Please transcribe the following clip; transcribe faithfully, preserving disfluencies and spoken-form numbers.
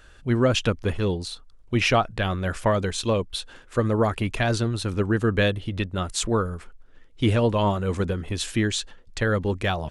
We rushed up the hills. We shot down their farther slopes. From the rocky chasms of the riverbed he did not swerve. He held on over them his fierce, terrible gallop.